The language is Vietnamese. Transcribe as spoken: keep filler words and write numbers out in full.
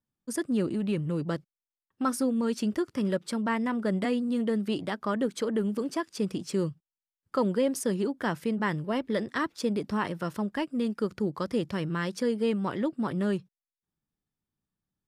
rất nhiều ưu điểm nổi bật. Mặc dù mới chính thức thành lập trong ba năm gần đây nhưng đơn vị đã có được chỗ đứng vững chắc trên thị trường. Cổng game sở hữu cả phiên bản web lẫn app trên điện thoại và phong cách nên cược thủ có thể thoải mái chơi game mọi lúc mọi nơi.